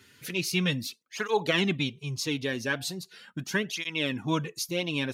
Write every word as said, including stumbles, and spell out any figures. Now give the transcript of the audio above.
Anthony Simmons should all gain a bit in C J's absence, with Trent Junior and Hood standing out